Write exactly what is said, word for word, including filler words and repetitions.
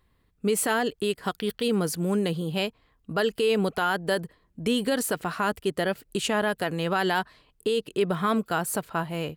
مثال ایک حقیقی مضمون نہیں ہے بلکہ متعدد دیگر صفحات کی طرف اشارہ کرنے والا ایک ابہام کا صفحہ ہے۔